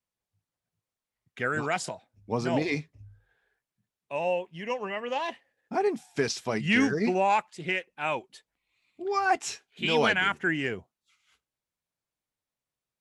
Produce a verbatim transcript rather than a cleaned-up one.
Gary well, Russell. Wasn't no. me. Oh, you don't remember that? I didn't fist fight you. Gary. You blocked hit out. What? He no, went after you.